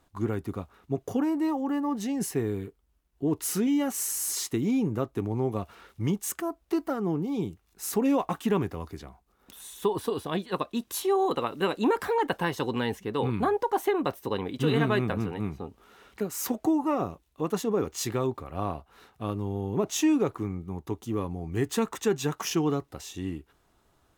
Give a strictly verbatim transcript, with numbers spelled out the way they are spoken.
ぐらいというか、もうこれで俺の人生を費やしていいんだってものが見つかってたのに、それを諦めたわけじゃん。そうそうそう。だから一応だから、だから今考えたら大したことないんですけど、うん、なんとか選抜とかにも一応選ばれてたんですよね、うんうんうんうん、だからそこが私の場合は違うから、あの、まあ、中学の時はもうめちゃくちゃ弱小だったし、